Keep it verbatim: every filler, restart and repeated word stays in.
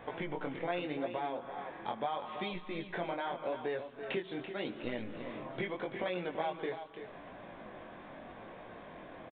people complaining about about feces coming out of their kitchen sink, and people complaining about their